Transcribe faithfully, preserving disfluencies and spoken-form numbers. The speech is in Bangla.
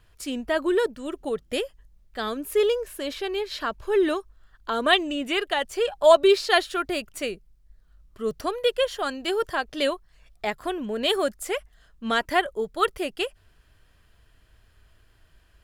চিন্তাগুলো দূর করতে কাউন্সেলিং সেশনের সাফল্য আমার নিজের কাছেই অবিশ্বাস্য ঠেকছে। প্রথম দিকে সন্দেহ থাকলেও এখন মনে হচ্ছে মাথার ওপর থেকে